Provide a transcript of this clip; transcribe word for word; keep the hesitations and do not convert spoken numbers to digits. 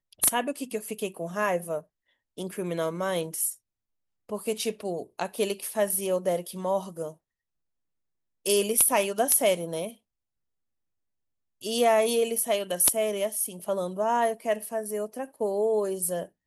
Sabe o que que eu fiquei com raiva em Criminal Minds? Porque, tipo, aquele que fazia o Derek Morgan, ele saiu da série, né? E aí ele saiu da série assim, falando: Ah, eu quero fazer outra coisa.